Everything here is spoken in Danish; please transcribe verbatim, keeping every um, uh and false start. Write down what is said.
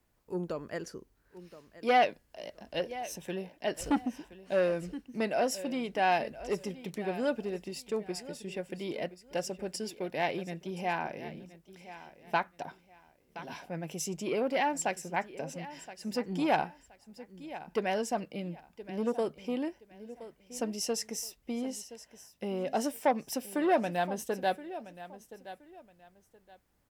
ungdom altid. Ungdom, altid. Ja, øh, øh, selvfølgelig. Altid. Ja, selvfølgelig. Øh, men også fordi, der, øh, også det, det bygger videre på det der dystopiske, synes jeg, fordi at der så på et tidspunkt er en af de her øh, vagter, eller hvad man kan sige, de er jo, det er en slags vagter, som, som så giver dem alle sammen en lille rød pille, som de så skal spise. Øh, og så, får, så følger man nærmest den der